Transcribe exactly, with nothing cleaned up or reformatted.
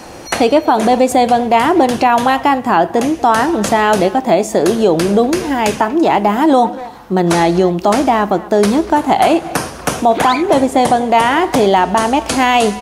Thì cái phần pê vê xê vân đá bên trong á, các anh thợ tính toán làm sao để có thể sử dụng đúng hai tấm giả đá luôn. Mình à, dùng tối đa vật tư nhất có thể. Một tấm pê vê xê vân đá thì là ba mét hai.